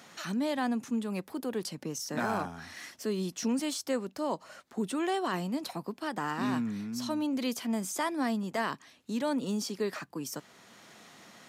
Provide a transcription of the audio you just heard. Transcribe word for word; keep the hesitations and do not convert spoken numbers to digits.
바메라는 품종의 포도를 재배했어요. 아. 그래서 이 중세 시대부터 보졸레 와인은 저급하다. 음. 서민들이 찾는 싼 와인이다. 이런 인식을 갖고 있었다.